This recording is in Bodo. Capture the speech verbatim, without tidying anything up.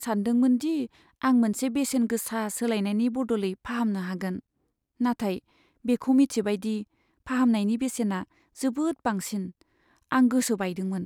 सानदोंमोन दि आं मोनसे बेसेन गोसा सोलायनायनि बदलै फाहामनो हागोन, नाथाय बेखौ मिथिबाय दि फाहामनायनि बेसेना जोबोद बांसिन। आं गोसो बायदोंमोन।